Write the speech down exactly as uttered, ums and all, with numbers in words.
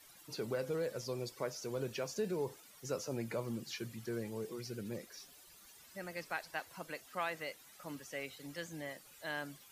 to weather it as long as prices are well adjusted, or is that something governments should be doing, or, or is it a mix? Then it goes back to that public-private conversation, doesn't it? Um,